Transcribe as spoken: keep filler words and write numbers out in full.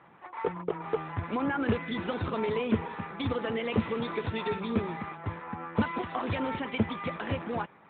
Mon âme de plis entremêlée vibre d'un électronique flux de lignes. Ma peau organosynthétique répond à